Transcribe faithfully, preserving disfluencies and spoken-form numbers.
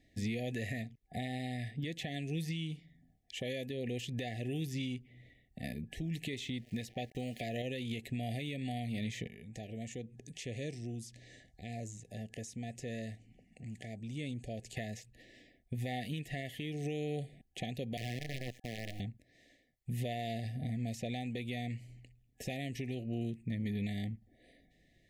زیاده. یه چند روزی شاید اولوش ده روزی طول کشید نسبت به اون قرار یک ماهه ما، یعنی تقریبا شد چهر روز از قسمت قبلی این پادکست و این تأخیر رو چند تا بهانه دارم و مثلا بگم سرم شلوغ بود، نمیدونم